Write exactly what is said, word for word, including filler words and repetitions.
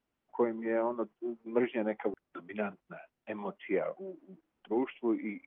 kojim je ono mržnja neka dominantna emocija u društvu i